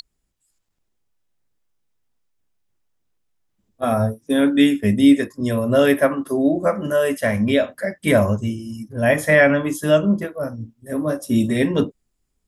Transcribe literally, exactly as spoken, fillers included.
Ờ, đi phải đi được nhiều nơi thăm thú, khắp nơi trải nghiệm các kiểu thì lái xe nó mới sướng, chứ còn nếu mà chỉ đến một